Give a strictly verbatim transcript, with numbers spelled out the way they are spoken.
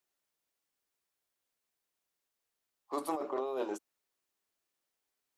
Justo me acuerdo del